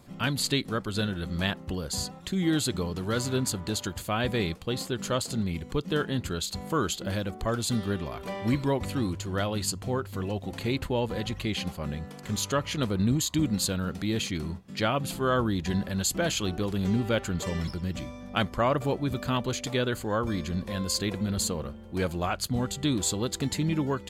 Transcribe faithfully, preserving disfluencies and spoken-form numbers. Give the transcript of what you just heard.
I'm State Representative Matt Bliss. Two years ago, the residents of District five A placed their trust in me to put their interest first ahead of partisan gridlock. We broke through to rally support for local K twelve education funding, construction of a new student center at B S U, jobs for our region, and especially building a new veterans home in Bemidji. I'm proud of what we've accomplished together for our region and the state of Minnesota. We have lots more to do, so let's continue to work